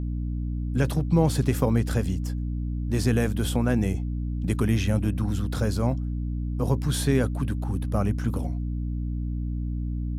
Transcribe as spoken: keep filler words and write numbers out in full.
L'attroupement s'était formé très vite. Des élèves de son année, des collégiens de douze ou treize ans, repoussés à coups de coude par les plus grands.